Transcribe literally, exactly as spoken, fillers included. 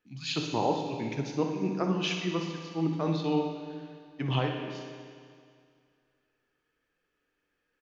Muss ich das mal ausprobieren? Kennst du noch irgend anderes Spiel, was jetzt momentan so im Hype ist?